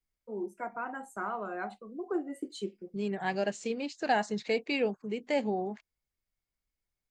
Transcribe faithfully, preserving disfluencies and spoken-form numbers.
escapar da sala, eu acho que alguma coisa desse tipo. Menino, agora se misturasse de caipirão de terror,